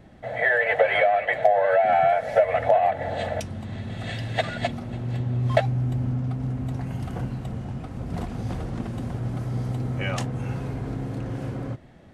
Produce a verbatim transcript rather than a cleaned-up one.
Hear anybody on before uh, seven o'clock? Yeah.